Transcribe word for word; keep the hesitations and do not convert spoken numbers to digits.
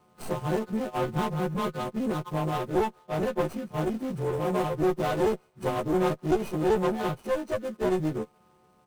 સહાયકને અડધા ભાગમાં કાપી નાખવામાં આવ્યો અને પછી ફરીથી જોડવામાં આવ્યો ત્યારે જાદુના તે શોએ મને આશ્ચર્યચકિત કરી દીધો.